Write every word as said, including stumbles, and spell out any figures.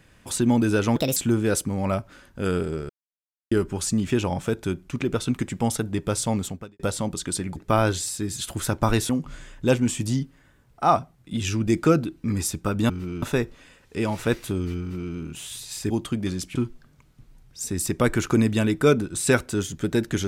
forcément des agents qui allaient se lever à ce moment-là euh, pour signifier genre en fait toutes les personnes que tu penses être des passants ne sont pas des passants parce que c'est le groupe page, c'est, je trouve ça paressant. Là je me suis dit ah ils jouent des codes mais c'est pas bien euh, fait et en fait euh, c'est au truc des espions. C'est, c'est pas que je connais bien les codes, certes je, peut-être que je